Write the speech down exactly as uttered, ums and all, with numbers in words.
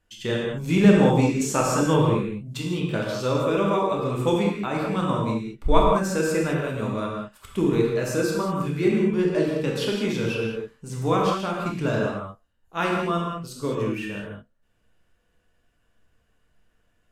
Wilemowi Sassenowi. Dziennikarz zaoferował Adolfowi Eichmannowi płatne sesje nagraniowe, w których esesman wybieliłby elitę trzeciej Rzeszy, zwłaszcza Hitlera. Eichmann zgodził się.